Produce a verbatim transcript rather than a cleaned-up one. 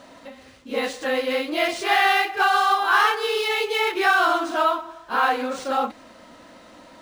Jeszcze jej nie sieką, ani jej nie wiążą, a już sobie